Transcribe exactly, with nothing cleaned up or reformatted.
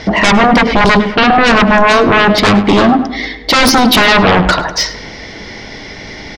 having defeated former heavyweight world champion Jersey Joe Walcott.